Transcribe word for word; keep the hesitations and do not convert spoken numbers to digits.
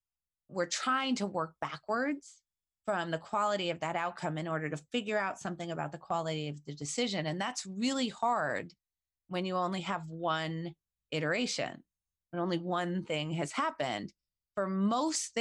we're trying to work backwards from the quality of that outcome in order to figure out something about the quality of the decision. And that's really hard when you only have one iteration, when only one thing has happened. For most